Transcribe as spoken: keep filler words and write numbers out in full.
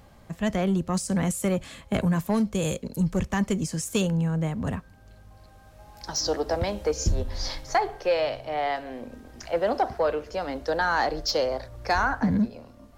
fratelli possono essere eh, una fonte importante di sostegno, Deborah. Assolutamente sì. Sai che ehm, è venuta fuori ultimamente una ricerca mm-hmm. di